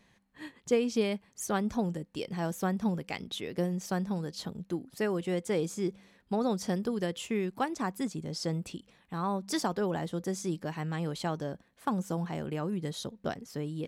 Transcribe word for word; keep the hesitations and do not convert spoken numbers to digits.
这一些酸痛的点，还有酸痛的感觉跟酸痛的程度，所以我觉得这也是某种程度的去观察自己的身体，然后至少对我来说这是一个还蛮有效的放松还有疗愈的手段，所以也